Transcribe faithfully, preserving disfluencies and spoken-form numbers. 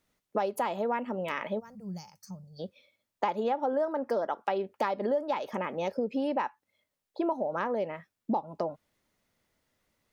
ไว้ใจให้ว่านทำงานให้ว่านดูแลเขานี้แต่ทีนี้พอเรื่องมันเกิดออกไปกลายเป็นเรื่องใหญ่ขนาดนี้คือพี่แบบพี่โมโหมากเลยนะบอกตรง